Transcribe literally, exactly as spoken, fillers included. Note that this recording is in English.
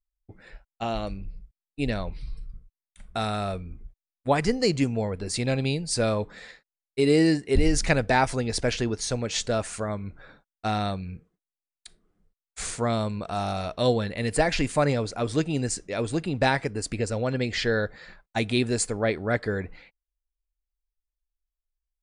um, you know, um, why didn't they do more with this? You know what I mean? So it is it is kind of baffling, especially with so much stuff from um, from uh, Owen. And it's actually funny. I was I was looking in this. I was looking back at this because I wanted to make sure I gave this the right record.